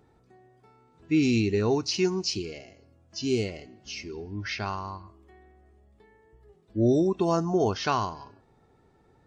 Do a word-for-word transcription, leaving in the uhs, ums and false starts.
碧流清浅见琼沙，无端陌上